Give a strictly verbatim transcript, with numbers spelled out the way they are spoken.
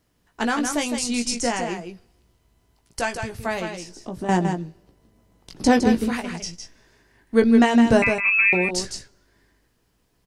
And I'm, and I'm saying, saying to you today, don't, don't be afraid, afraid of them. them. Don't, don't be afraid. afraid. Remember, Remember the Lord.